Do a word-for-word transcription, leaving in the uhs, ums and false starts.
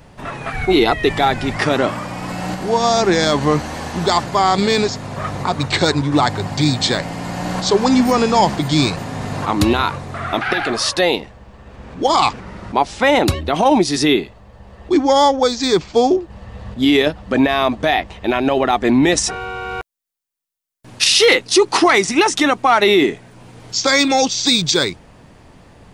Yeah, I think I'll get cut up. Whatever. You got five minutes, I'll be cutting you like a D J. So when you running off again? I'm not. I'm thinking of staying. Why? My family, the homies is here. We were always here, fool. Yeah, but now I'm back, and I know what I've been missing. Shit, you crazy. Let's get up out of here. Same old C J.